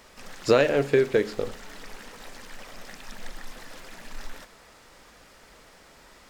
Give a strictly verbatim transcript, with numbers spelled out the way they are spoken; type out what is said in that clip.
Sei ein Filmflexer.